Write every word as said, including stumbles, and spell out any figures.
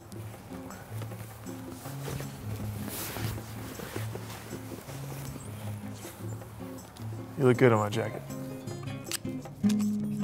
You look good on my jacket.